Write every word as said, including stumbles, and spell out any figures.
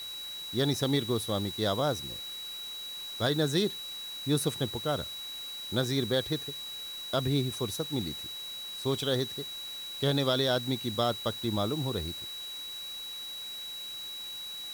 یعنی سمیر گوسوامی کی آواز میں۔ بھائی نذیر، یوسف نے پکارا۔ نذیر بیٹھے تھے، ابھی ہی فرصت ملی تھی، سوچ رہے تھے۔ کہنے والے آدمی کی بات پکی معلوم ہو رہی تھی۔